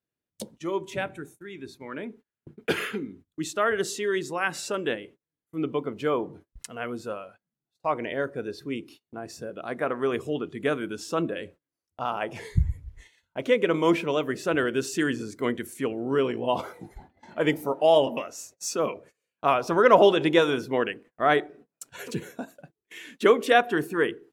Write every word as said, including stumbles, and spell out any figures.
Job chapter three this morning. We started a series last Sunday from the book of Job, and I was uh, talking to Erica this week, and I said, I got to really hold it together this Sunday. Uh, I, I can't get emotional every Sunday, or this series is going to feel really long, I think, for all of us. So, uh, so we're going to hold it together this morning, all right? Job chapter three.